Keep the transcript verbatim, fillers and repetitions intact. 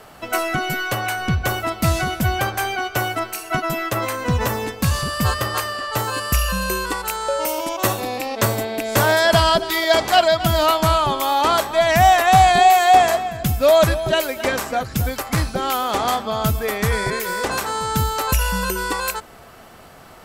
गर्म हवावां दे दौर चल गए सख्त खिज़ावां दे।